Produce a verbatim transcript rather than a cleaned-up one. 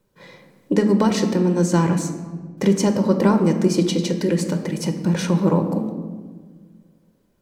Де ви бачите мене зараз, тридцятого травня тисяча чотириста тридцять першого року?